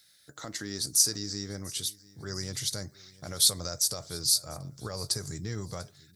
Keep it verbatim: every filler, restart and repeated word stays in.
countries and cities even, which is really interesting. I know some of that stuff is um, relatively new, but